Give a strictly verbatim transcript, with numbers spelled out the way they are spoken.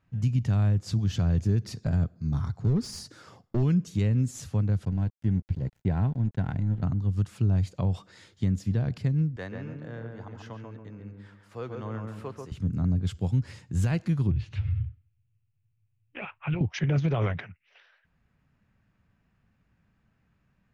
digital zugeschaltet äh, Markus und Jens von der Firma Twimplex. Ja, und der eine oder andere wird vielleicht auch Jens wiedererkennen, denn äh, wir haben schon in Folge neunundvierzig miteinander gesprochen. Seid gegrüßt. Ja, hallo, schön, dass wir da sein können.